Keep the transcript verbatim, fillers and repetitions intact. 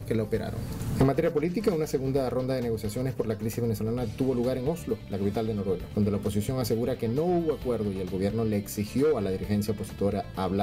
que la operaron. En materia política, una segunda ronda de negociaciones por la crisis venezolana tuvo lugar en Oslo, la capital de Noruega, donde la oposición asegura que no hubo acuerdo y el gobierno le exigió a la dirigencia opositora hablar